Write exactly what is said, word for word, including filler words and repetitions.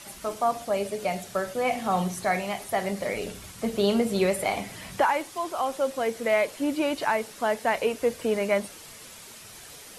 Football plays against Berkeley at home starting at seven thirty. The theme is U S A. The Ice Bulls also play today at T G H Iceplex at eight fifteen against